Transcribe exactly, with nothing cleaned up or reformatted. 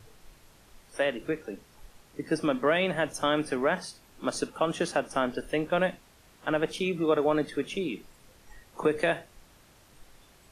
fairly quickly. Because my brain had time to rest, my subconscious had time to think on it, and I've achieved what I wanted to achieve. Quicker,